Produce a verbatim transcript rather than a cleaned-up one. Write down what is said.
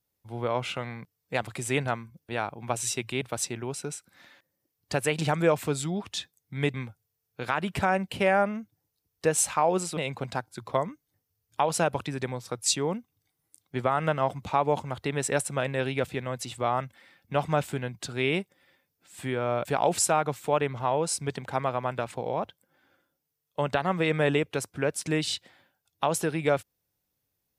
wo wir auch schon ja, einfach gesehen haben, ja, um was es hier geht, was hier los ist. Tatsächlich haben wir auch versucht, mit dem radikalen Kern des Hauses in Kontakt zu kommen, außerhalb auch dieser Demonstration. Wir waren dann auch ein paar Wochen, nachdem wir das erste Mal in der Riga vierundneunzig waren, nochmal für einen Dreh, für, für Aufsage vor dem Haus mit dem Kameramann da vor Ort. Und dann haben wir eben erlebt, dass plötzlich aus der Riga